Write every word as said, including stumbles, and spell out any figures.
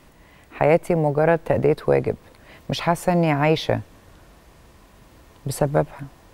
حياتي مجرد تأدية واجب، مش حاسة اني عايشة بسببها.